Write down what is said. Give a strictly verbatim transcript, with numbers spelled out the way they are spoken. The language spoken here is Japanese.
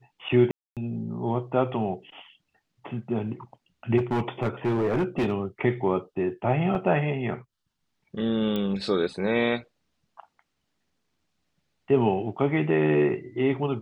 終電終わった後もレポート作成をやるっていうのも結構あって、大変は大変よ。うーん、そうですね。でも、おかげで英語の